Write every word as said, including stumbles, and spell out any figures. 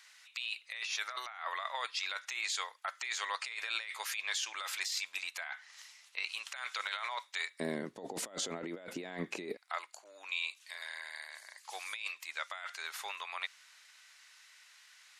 B. Esce dall'aula, oggi l'atteso, atteso l'ok dell'Ecofin sulla flessibilità. E intanto nella notte, eh, poco fa, sono arrivati anche alcuni eh, commenti da parte del Fondo Monetario